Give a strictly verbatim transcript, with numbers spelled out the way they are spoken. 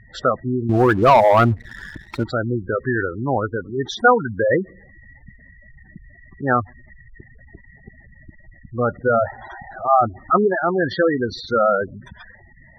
stuff using the word y'all. And since I moved up here to the north, it, it snowed today. Yeah. But uh, uh, I'm gonna I'm gonna show you this uh,